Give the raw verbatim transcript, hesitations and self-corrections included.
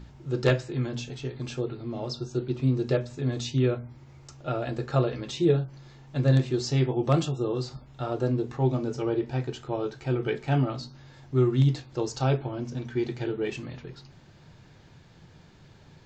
the depth image. Actually, I can show it with a mouse, with the, between the depth image here uh, and the color image here. And then if you save a whole bunch of those, uh, then the program that's already packaged called Calibrate Cameras will read those tie points and create a calibration matrix.